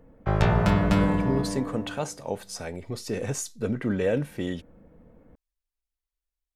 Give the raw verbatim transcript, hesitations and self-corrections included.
Du musst den Kontrast aufzeigen. Ich muss dir erst, damit du lernfähig